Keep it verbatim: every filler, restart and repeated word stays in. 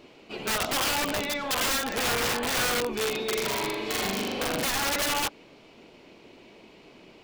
the only one who knew me.